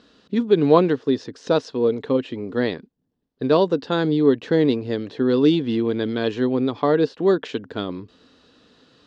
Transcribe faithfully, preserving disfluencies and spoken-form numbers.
You've been wonderfully successful in coaching Grant, and all the time you were training him to relieve you in a measure when the hardest work should come.